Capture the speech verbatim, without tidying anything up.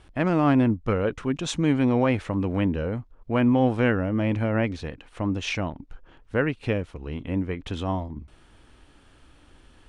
Emmeline and Bert were just moving away from the window when Morlvera made her exit from the shop, very carefully in Victor's arm.